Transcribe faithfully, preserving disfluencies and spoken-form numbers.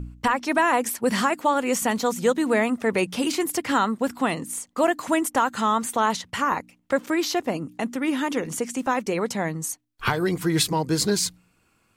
Pack your bags with high-quality essentials you'll be wearing for vacations to come with Quince. Go to quince.com slash pack for free shipping and three sixty-five day returns. Hiring for your small business?